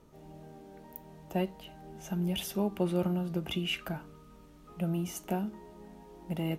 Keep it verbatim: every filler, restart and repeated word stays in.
Teď zaměř svou pozornost do bříška, do místa, kde je